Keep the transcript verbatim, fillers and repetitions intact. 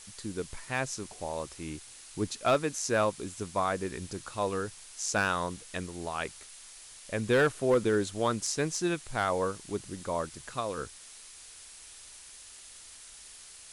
to the passive quality, which of itself is divided into color, sound, and the like. And therefore there is one sensitive power with regard to color.